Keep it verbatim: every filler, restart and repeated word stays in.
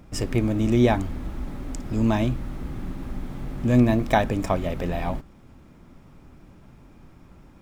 เสร็จพิมพ์วันนี้หรือยังรู้ไหมเรื่องนั้นกลายเป็นข่าวใหญ่ไปแล้ว